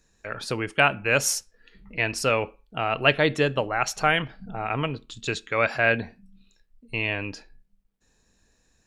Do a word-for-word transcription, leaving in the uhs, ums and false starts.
there. So we've got this. And so uh, like I did the last time, uh, I'm going to just go ahead and